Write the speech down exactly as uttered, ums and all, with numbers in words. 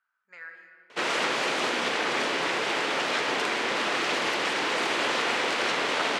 Mary.